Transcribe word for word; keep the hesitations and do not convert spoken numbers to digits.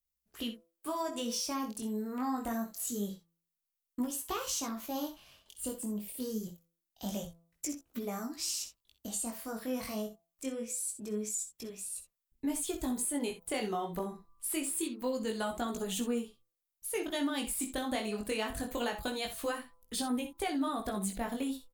plus beau des chats du monde entier. Moustache, en fait, c'est une fille. Elle est toute blanche et sa fourrure est douce, douce, douce. Monsieur Thompson est tellement bon. C'est si beau de l'entendre jouer. C'est vraiment excitant d'aller au théâtre pour la première fois. J'en ai tellement entendu parler.